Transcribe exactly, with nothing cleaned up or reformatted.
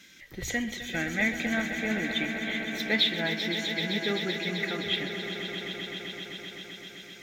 The Center for American Archaeology specializes in Middle Wiccan culture.